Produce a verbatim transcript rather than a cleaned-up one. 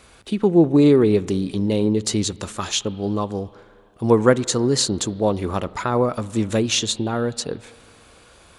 People were weary of the inanities of the fashionable novel and were ready to listen to one who had a power of vivacious narrative.